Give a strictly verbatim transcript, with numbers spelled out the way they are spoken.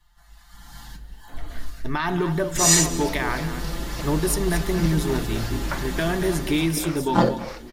The man looked up from his book and, noticing nothing newsworthy, returned his gaze to the book.